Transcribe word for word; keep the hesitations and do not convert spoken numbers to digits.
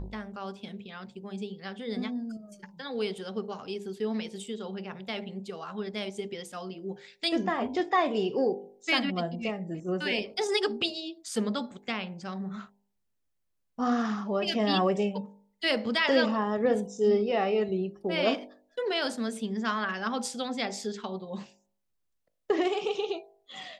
蛋糕、甜品，然后提供一些饮料，就是人家很客气的。嗯，但是我也觉得会不好意思，所以我每次去的时候我会给他们带一瓶酒啊，或者带一些别的小礼物。但就带就带礼物上门这样子，是不是？对，但是那个 B 什么都不带，你知道吗？哇，我的天啊，我已经对不带对他的认知越来越离谱了。对，就没有什么情商啦，然后吃东西还吃超多。对，